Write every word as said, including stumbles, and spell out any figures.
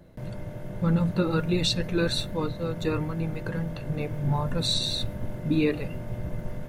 One of the earliest settlers was a German immigrant named Maurice Biela.